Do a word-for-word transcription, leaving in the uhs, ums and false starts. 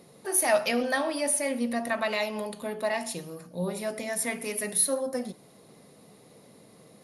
Do céu, eu não ia servir para trabalhar em mundo corporativo. Hoje eu tenho a certeza absoluta disso.